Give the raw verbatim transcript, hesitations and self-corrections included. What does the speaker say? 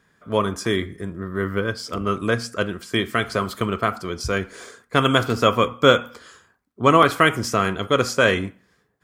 one and two in reverse on the list. I didn't see Frankenstein was coming up afterwards, so kind of messed myself up. But when I watched Frankenstein, I've got to say,